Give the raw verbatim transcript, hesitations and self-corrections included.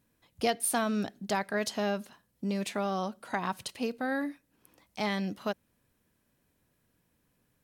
Get some decorative neutral craft paper and put